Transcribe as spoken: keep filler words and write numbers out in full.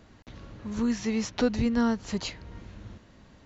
вызови сто двенадцать